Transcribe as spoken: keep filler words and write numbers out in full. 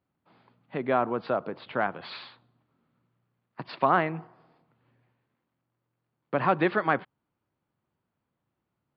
Hey, God, what's up? It's Travis. That's fine. But how different my